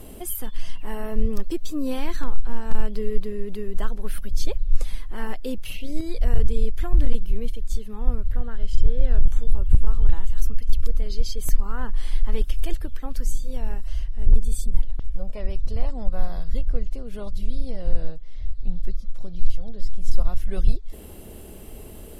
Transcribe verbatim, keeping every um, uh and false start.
Euh, pépinière euh, de, de, de, d'arbres fruitiers euh, et puis euh, des plants de légumes, effectivement, euh, plants maraîchers euh, pour euh, pouvoir voilà, faire son petit potager chez soi avec quelques plantes aussi euh, euh, médicinales. Donc avec Claire, on va récolter aujourd'hui euh, une petite production de ce qui sera fleuri.